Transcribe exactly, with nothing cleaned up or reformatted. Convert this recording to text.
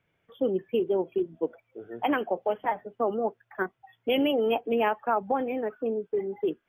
to ni page on Facebook and uncle for sure so more can me me me akra born in a thing to say